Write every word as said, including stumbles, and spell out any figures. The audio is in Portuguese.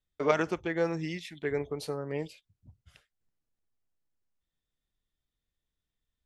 Agora eu tô pegando ritmo, pegando condicionamento.